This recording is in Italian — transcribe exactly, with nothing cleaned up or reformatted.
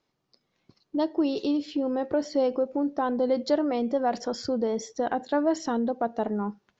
Da qui il fiume prosegue puntando leggermente verso sud-est, attraversando Paternò.